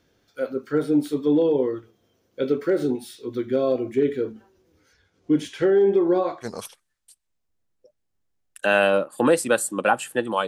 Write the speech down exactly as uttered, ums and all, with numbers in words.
at the presence of the Lord, at the presence of the God of Jacob, which turned the rock. فين اصلا؟ آه خماسي بس ما بيلعبش في نادي معين.